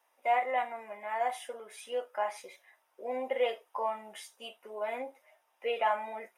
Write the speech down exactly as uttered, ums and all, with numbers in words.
dar l'anomenada solució Cases, un reconstituent per a multes.